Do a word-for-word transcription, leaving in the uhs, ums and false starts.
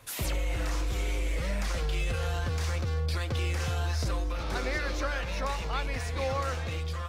I'm here to try and trump Jaime score.